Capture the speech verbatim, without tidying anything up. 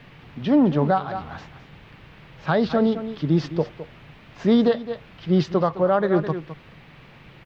順序があります。最初にキリスト、次いでキリストが来られると